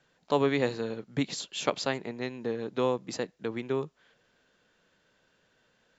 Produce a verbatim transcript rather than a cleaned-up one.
top of it has a big shop sign and then the door beside the window